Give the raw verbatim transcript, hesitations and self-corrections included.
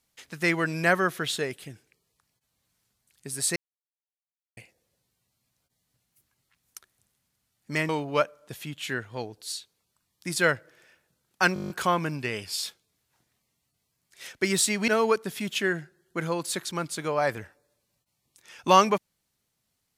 that they were never forsaken, is the same way. Man, know what the future holds. These are uncommon days. But you see, we know what the future would hold six months ago either. Long before